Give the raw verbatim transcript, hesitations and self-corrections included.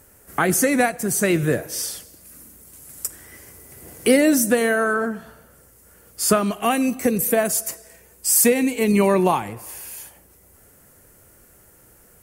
I say that to say this. Is there some unconfessed sin in your life